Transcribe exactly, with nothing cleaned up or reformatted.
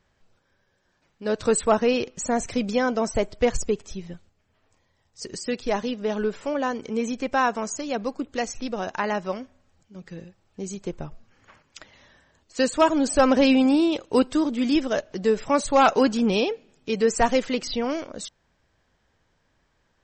Notre soirée s'inscrit bien dans cette perspective. Ceux qui arrivent vers le fond, là, n'hésitez pas à avancer, il y a beaucoup de places libres à l'avant, donc euh, n'hésitez pas. Ce soir, nous sommes réunis autour du livre de François Audinet et de sa réflexion